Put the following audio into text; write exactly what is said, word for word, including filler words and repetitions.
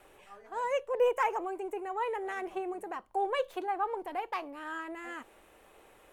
เฮ้ยกูดีใจกับมึงจริงๆนะเว้ยนานๆทีมึงจะแบบกูไม่คิดเลยว่ามึงจะได้แต่งงานน่ะ